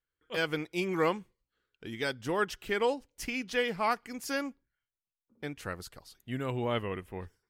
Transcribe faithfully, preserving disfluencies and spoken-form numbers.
Evan Ingram. You got George Kittle, T J Hawkinson, and Travis Kelce. You know who I voted for.